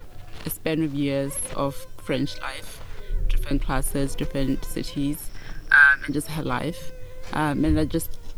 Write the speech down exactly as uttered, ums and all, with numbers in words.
a span of years of French life, different classes, different cities, um, and just her life. Um, and I just